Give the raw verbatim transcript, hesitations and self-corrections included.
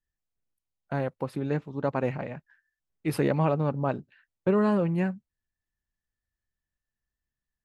eh, posible futura pareja ya. Y seguíamos hablando normal. Pero la doña